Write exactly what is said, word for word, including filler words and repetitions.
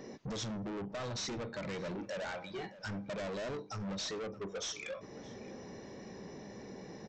Desenvolupà la seva carrera literària en paral·lel amb la seva professió.